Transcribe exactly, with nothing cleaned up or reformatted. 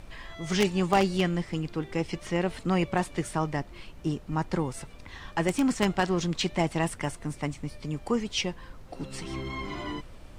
в жизни военных, и не только офицеров, но и простых солдат и матросов. А затем мы с вами продолжим читать рассказ Константина Станюковича «Куцый».